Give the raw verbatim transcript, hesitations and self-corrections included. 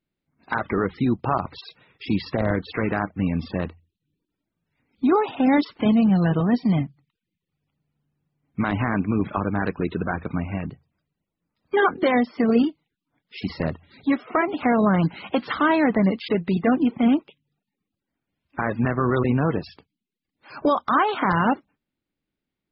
After a few puffs, she stared straight at me and said, "Your hair's thinning a little, isn't it?" My hand moved automatically to the back of my head. "Not there, silly," she said. "Your front hairline, it's higher than it should be, don't you think?" "I've never really noticed." "Well, I have."